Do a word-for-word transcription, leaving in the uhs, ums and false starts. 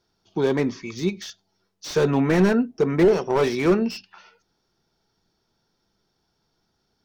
purament físics, s'anomenen també regions